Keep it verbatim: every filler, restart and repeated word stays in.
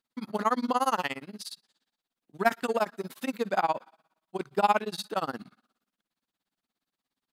when our minds recollect and think about what God has done,